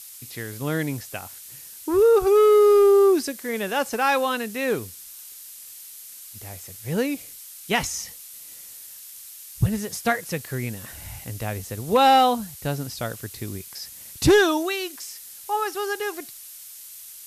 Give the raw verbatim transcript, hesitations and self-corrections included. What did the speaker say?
teachers, learning stuff. Woohoo! So Karina, that's what I want to do. And Daddy said, really? Yes. When does it start, said Karina. And Daddy said, well, it doesn't start for two weeks. Two weeks? What am I supposed to do for... T-